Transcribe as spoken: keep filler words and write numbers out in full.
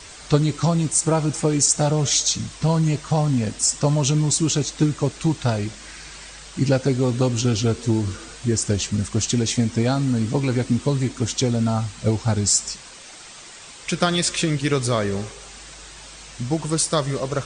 To nie koniec sprawy twojej starości, to nie koniec, to możemy usłyszeć tylko tutaj i dlatego dobrze, że tu jesteśmy, w Kościele Świętej Anny i w ogóle w jakimkolwiek kościele na Eucharystii. Czytanie z Księgi Rodzaju. Bóg wystawił Abrahamowi